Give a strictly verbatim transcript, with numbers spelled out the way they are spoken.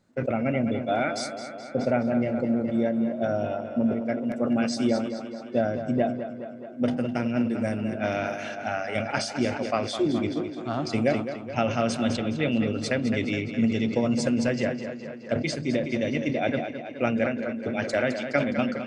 Keterangan yang bebas, keterangan yang kemudian uh, memberikan informasi yang uh, tidak bertentangan dengan uh, uh, yang asli atau palsu gitu, sehingga hal-hal semacam itu yang menurut saya menjadi menjadi concern saja. Tapi setidak-tidaknya tidak ada pelanggaran hukum acara jika memang